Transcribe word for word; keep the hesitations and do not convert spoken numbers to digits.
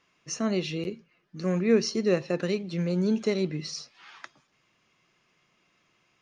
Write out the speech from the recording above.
Saint-Léger, dont lui aussi de la fabrique du Ménil terribus.